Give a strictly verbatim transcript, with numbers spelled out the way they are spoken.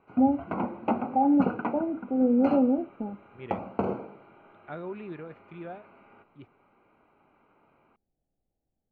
¿Cómo gastamos tanto dinero en eso? Miren, haga un libro, escriba y